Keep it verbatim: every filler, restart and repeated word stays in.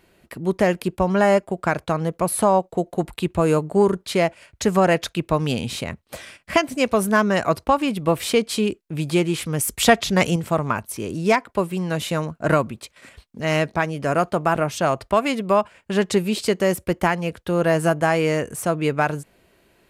butelki po mleku, kartony po soku, kubki po jogurcie czy woreczki po mięsie. Chętnie poznamy odpowiedź, bo w sieci widzieliśmy sprzeczne informacje. Jak powinno się robić? Pani Doroto, proszę odpowiedź, bo rzeczywiście to jest pytanie, które zadaję sobie bardzo